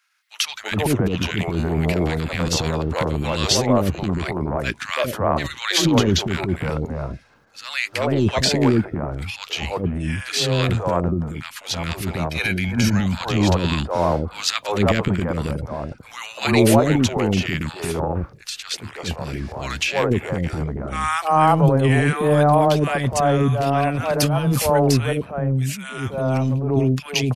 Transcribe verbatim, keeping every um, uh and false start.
We'll talk about different tuning when we come back on the other side of the program. And last thing before the break, that draft. Everybody still talks about it now. There's only a couple of weeks ago, Hodgie decided that enough was enough, and he did it in true Hodgie style. I was up on the gap at that time, and we were waiting for him to be cheered off. It's just not his way. What a champion again. Unbelievable. Yeah, I played, uh, played another twelve team with uh, a little Hodgie